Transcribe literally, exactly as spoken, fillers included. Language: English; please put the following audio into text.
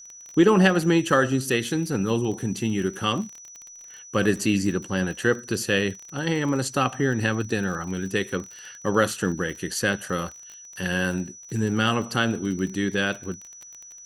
We don't have as many charging stations, and those will continue to come. But it's easy to plan a trip to say, hey, I'm going to stop here and have a dinner. I'm going to take a, a restroom break, et cetera. And in the amount of time that we would do that would